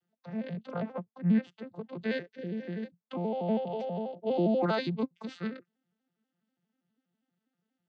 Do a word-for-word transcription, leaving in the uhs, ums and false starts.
えっと、ライフハックニュースということで、えっと、ライブックス